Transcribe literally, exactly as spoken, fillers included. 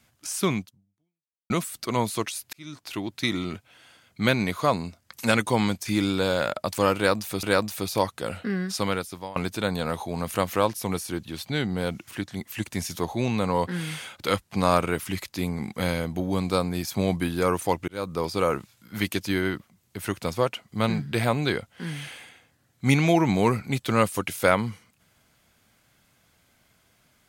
sunt förnuft och någon sorts tilltro till människan. När det kommer till att vara rädd för, rädd för saker mm. som är rätt så vanligt i den generationen. Framförallt som det ser ut just nu med flykting, flyktingsituationen och mm. att öppnar flyktingboenden i små byar och folk blir rädda och sådär. Vilket ju är fruktansvärt, men mm. det händer ju. Mm. Min mormor nittonhundrafyrtiofem